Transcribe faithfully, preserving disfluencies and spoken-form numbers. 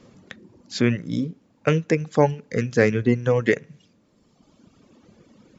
Sun Yee, Ng Teng Fong and Zainuddin Nordin.